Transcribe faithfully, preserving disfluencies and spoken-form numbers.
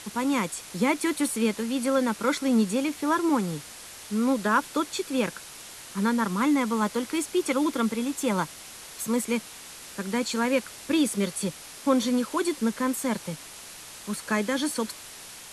понять. Я тетю Свету видела на прошлой неделе в филармонии. Ну да, в тот четверг. Она нормальная была, только из Питера утром прилетела. В смысле, когда человек при смерти, он же не ходит на концерты. Пускай даже собственно.